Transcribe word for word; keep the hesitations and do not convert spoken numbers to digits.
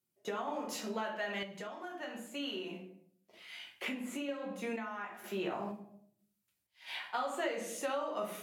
Don't let them in. Don't let them see. Conceal, do not feel. Elsa is so afraid